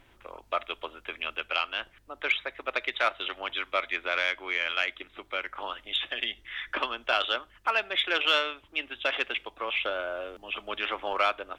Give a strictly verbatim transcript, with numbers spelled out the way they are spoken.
to bardzo pozytywnie odebrane. No też są chyba takie czasy, że młodzież bardziej zareaguje lajkiem, superką, aniżeli komentarzem, ale myślę, że w międzyczasie też poproszę może młodzieżową radę na